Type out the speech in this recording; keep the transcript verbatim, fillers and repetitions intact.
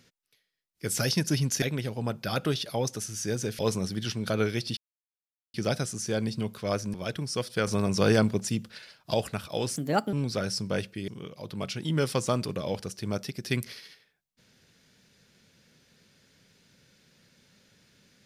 Jetzt zeichnet sich ein C eigentlich auch immer dadurch aus, dass es sehr, sehr viel außen, also wie du schon gerade richtig gesagt hast, ist ja nicht nur quasi eine Verwaltungssoftware, sondern soll ja im Prinzip auch nach außen wirken, sei es zum Beispiel automatischer E-Mail-Versand oder auch das Thema Ticketing.